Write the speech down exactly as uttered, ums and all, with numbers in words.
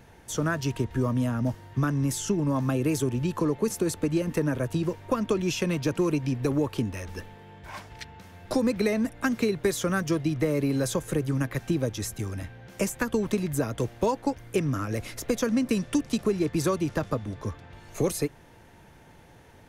personaggi che più amiamo, ma nessuno ha mai reso ridicolo questo espediente narrativo quanto gli sceneggiatori di The Walking Dead. Come Glenn, anche il personaggio di Daryl soffre di una cattiva gestione. È stato utilizzato poco e male, specialmente in tutti quegli episodi tappabuco. Forse